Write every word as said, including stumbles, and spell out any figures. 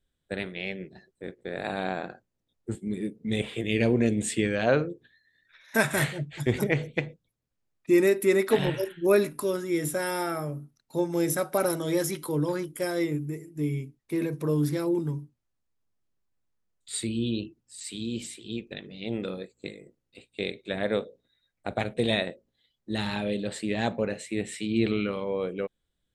Tremenda. Te, te da- me, me genera una ansiedad. Tiene, tiene como unos vuelcos y esa, como esa paranoia psicológica de, de- de- que le produce a uno. Sí, sí, sí, tremendo. Es que, es que, claro, aparte la, la velocidad, por así decirlo,